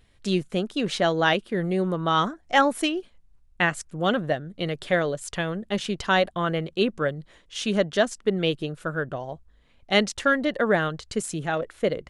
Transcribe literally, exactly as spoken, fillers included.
"Do you think you shall like your new mamma, Elsie?" asked one of them in a careless tone as she tied on an apron she had just been making for her doll, and turned it around to see how it fitted.